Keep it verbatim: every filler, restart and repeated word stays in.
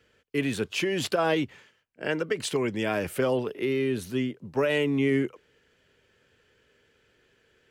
It is a Tuesday, and the big story in the A F L is the brand new